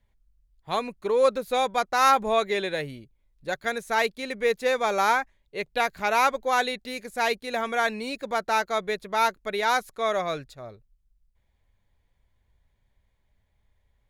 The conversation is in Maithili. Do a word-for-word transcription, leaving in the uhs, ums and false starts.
हम क्रोधसँ बताह भऽ गेल रही जखन साइकिल बेचयवला एकटा खराब क्वालिटीक साइकिल हमरा नीक बता कऽ बेचबाक प्रयास कऽ रहल छल।